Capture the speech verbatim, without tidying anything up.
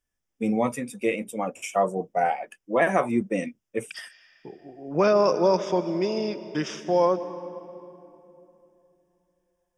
been wanting to get into my travel bag. Where have you been? If Well, well, for me, before